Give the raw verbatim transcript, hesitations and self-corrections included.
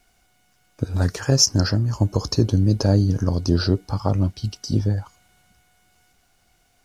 La Grèce n'a jamais remporté de médaille lors des Jeux paralympiques d'hiver.